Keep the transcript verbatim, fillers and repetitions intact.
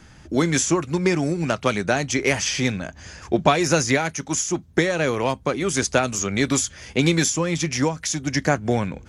O emissor número um na atualidade é a China. O país asiático supera a Europa e os Estados Unidos em emissões de dióxido de carbono.